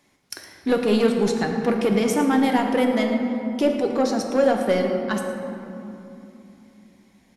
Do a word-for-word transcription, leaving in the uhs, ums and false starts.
lo que ellos buscan, porque de esa manera aprenden qué cosas puedo hacer hasta